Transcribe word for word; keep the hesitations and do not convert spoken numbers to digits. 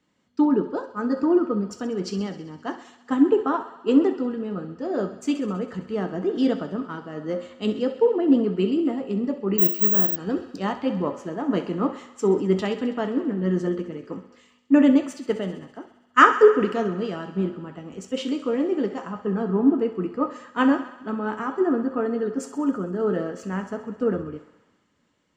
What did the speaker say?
தூள் உப்பு. அந்த தூள் உப்பு மிக்ஸ் பண்ணி வச்சிங்க அப்படின்னாக்கா கண்டிப்பாக எந்த தூளுமே வந்து சீக்கிரமாகவே கட்டியாகாது, ஈரப்பதம் ஆகாது. அண்ட் எப்போவுமே நீங்கள் வெளியில் எந்த பொடி வைக்கிறதா இருந்தாலும் ஏர்டைட் பாக்ஸில் தான் வைக்கணும். ஸோ இதை ட்ரை பண்ணி பாருங்கள், நல்ல ரிசல்ட் கிடைக்கும். என்னோட நெக்ஸ்ட் டிப் என்னன்னாக்கா, ஆப்பிள் பிடிக்காதவங்க யாருமே இருக்க மாட்டாங்க. எஸ்பெஷலி குழந்தைகளுக்கு ஆப்பிள்னால் ரொம்பவே பிடிக்கும். ஆனால் நம்ம ஆப்பிளை வந்து குழந்தைங்களுக்கு ஸ்கூலுக்கு வந்து ஒரு ஸ்நாக்ஸாக கொடுத்து விட முடியும்.